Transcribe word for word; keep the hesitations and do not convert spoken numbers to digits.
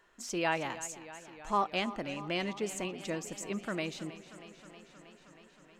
C I S. Paul Anthony manages Saint Joseph's information